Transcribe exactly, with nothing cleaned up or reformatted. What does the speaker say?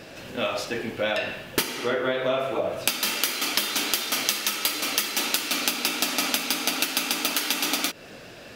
uh, sticking pad. Right, right, left, left.